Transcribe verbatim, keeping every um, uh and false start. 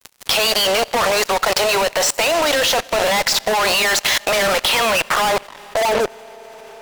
Katie Newport Hayes will continue with the same leadership for the next four years. Mayor McKinley Price